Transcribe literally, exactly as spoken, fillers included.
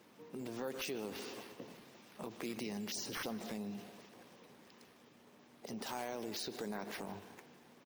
the virtue of obedience is something entirely supernatural.